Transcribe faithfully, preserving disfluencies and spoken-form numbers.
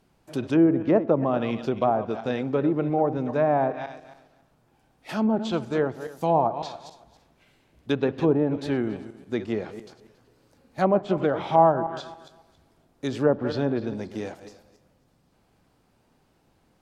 to do to get the money to buy the thing, but even more than that, how much of their thought did they put into the gift? How much of their heart is represented in the gift?